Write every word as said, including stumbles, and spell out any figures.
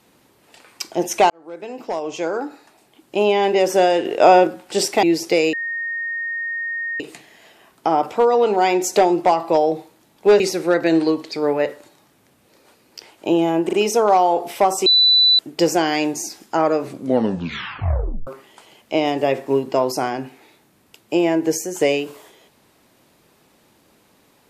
It's got a ribbon closure, and is a, a just kind of used a uh, pearl and rhinestone buckle with a piece of ribbon looped through it. And these are all fussy designs out of one of these, and I've glued those on. And this is a